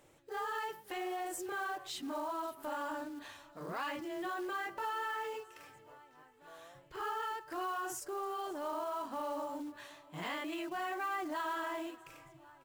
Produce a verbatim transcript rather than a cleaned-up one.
Life is much more fun riding on my bike. Park or school or home, anywhere I like.